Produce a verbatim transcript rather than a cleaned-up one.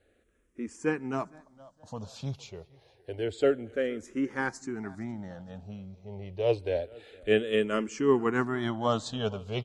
He's setting up for the future. And there's certain things he has to intervene in, and he and he does that. And and I'm sure whatever it was here, the victory